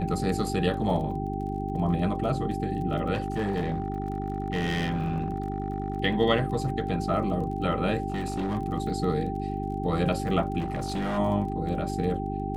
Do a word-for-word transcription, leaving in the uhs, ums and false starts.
Entonces eso sería como, como a mediano plazo, ¿viste? Y la verdad es que eh, tengo varias cosas que pensar. La, la verdad es que sigo en proceso de poder hacer la aplicación, poder hacer